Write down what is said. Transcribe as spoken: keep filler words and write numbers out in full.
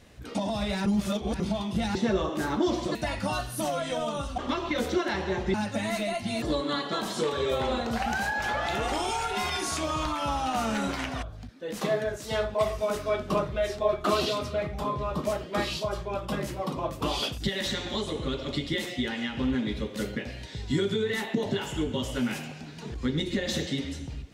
Ha hajárúszok, ott hangját eladná most a tek hadd szóljon! Aki a családját is hát engedj ki, azonnal tapsoljon! Úgy is van! Te keresztnyem vagy vagy vagy vagy meg vagy vagyad meg magad vagy meg vagy vagy meg magadban. Keresem azokat, akik jegy hiányában nem jutottak be. Jövőre Pap Lászlóba a szemet. Hogy mit keresek itt?